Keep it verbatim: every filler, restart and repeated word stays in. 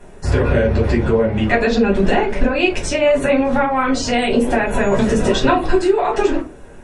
Trochę do tych gołębi. Katarzyna Dudek. W projekcie zajmowałam się instalacją artystyczną. Chodziło o to, żeby